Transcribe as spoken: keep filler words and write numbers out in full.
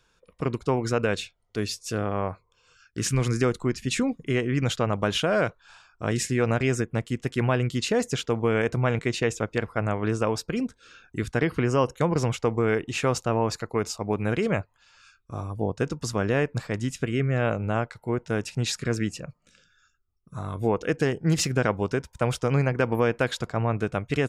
продуктовых задач. То есть если нужно сделать какую-то фичу, и видно, что она большая, если ее нарезать на какие-то такие маленькие части, чтобы эта маленькая часть, во-первых, она влезала в спринт, и, во-вторых, влезала таким образом, чтобы еще оставалось какое-то свободное время, вот, это позволяет находить время на какое-то техническое развитие. Вот, это не всегда работает, потому что, ну, иногда бывает так, что команды там пере-